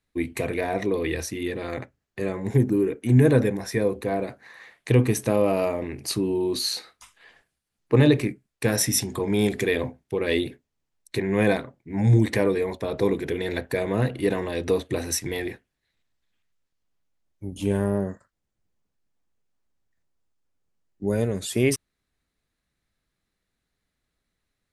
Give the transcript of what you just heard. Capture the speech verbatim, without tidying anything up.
y cargarlo y así era, era muy duro. Y no era demasiado cara. Creo que estaba mm, sus, ponele que casi cinco mil, creo, por ahí. Que no era muy caro, digamos, para todo lo que tenía en la cama y era una de dos plazas y media. Ya, bueno, sí,